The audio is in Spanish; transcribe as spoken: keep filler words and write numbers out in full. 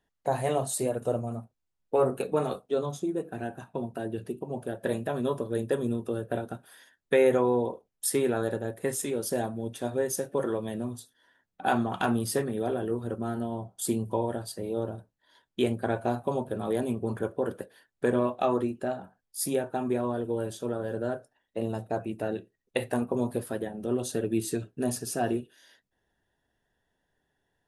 Estás en lo cierto, hermano. Porque, bueno, yo no soy de Caracas como tal, yo estoy como que a treinta minutos, veinte minutos de Caracas. Pero sí, la verdad que sí, o sea, muchas veces por lo menos a, ma- a mí se me iba la luz, hermano, cinco horas, seis horas. Y en Caracas como que no había ningún reporte. Pero ahorita sí ha cambiado algo de eso, la verdad. En la capital están como que fallando los servicios necesarios.